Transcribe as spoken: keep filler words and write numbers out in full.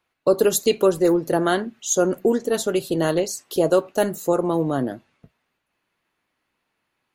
Otros tipos de Ultraman son Ultras originales que adoptan forma humana.